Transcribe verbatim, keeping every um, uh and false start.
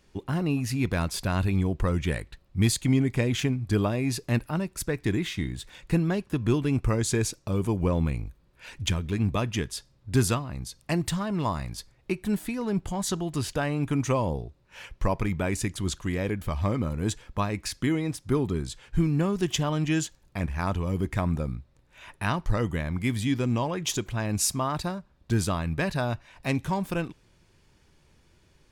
Uneasy about starting your project? Miscommunication, delays, and unexpected issues can make the building process overwhelming. Juggling budgets, designs, and timelines, it can feel impossible to stay in control. Property Basics was created for homeowners by experienced builders who know the challenges and how to overcome them. Our program gives you the knowledge to plan smarter, design better, and confidently